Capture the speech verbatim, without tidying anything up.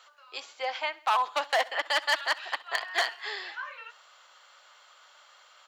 Is the hand powered